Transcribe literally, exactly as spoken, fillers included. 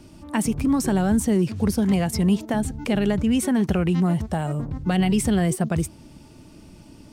Asistimos al avance de discursos negacionistas que relativizan el terrorismo de Estado, banalizan la desaparición